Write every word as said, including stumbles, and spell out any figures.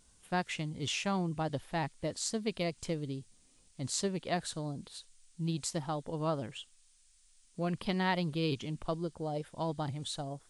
faction is shown by the fact that civic activity and civic excellence needs the help of others. One cannot engage in public life all by himself.